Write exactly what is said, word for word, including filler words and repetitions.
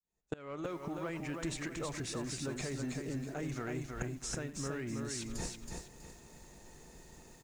There are local ranger district offices located in Avery and Saint Mary's.